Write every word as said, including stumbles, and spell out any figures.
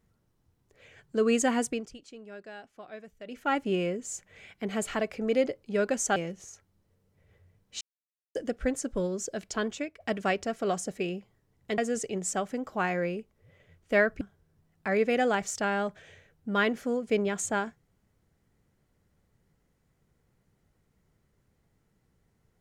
Louisa has been teaching yoga for over thirty-five years and has had a committed yoga years. She knows the principles of Tantric Advaita philosophy and specializes in self-inquiry, therapy, Ayurveda lifestyle, mindful vinyasa,